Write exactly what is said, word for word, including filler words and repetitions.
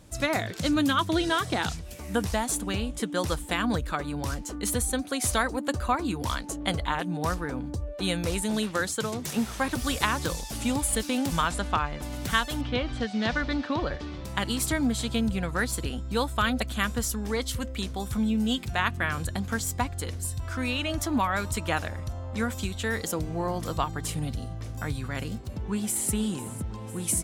It's fair in Monopoly Knockout. The best way to build a family car you want is to simply start with the car you want and add more room. The amazingly versatile, incredibly agile, fuel-sipping Mazda five. Having kids has never been cooler. At Eastern Michigan University, you'll find a campus rich with people from unique backgrounds and perspectives, creating tomorrow together. Your future is a world of opportunity. Are you ready? We see you. We see